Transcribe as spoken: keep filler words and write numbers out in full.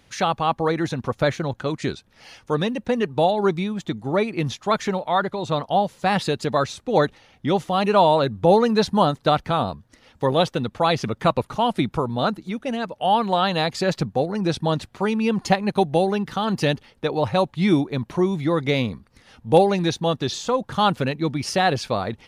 shop operators, and professional coaches. From independent ball reviews to great instructional articles on all facets of our sport, you'll find it all at bowling this month dot com. For less than the price of a cup of coffee per month, you can have online access to Bowling This Month's premium technical bowling content that will help you improve your game. Bowling This Month is so confident you'll be satisfied,